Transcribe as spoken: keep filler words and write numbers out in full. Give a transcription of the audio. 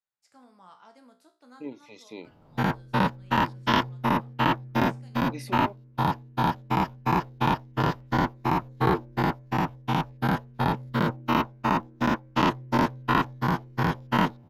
しかも、まあ、あ、でもちょっとなんそうとなくわそうそう。かるかも、そその言い方してもらったら。確かに。で、その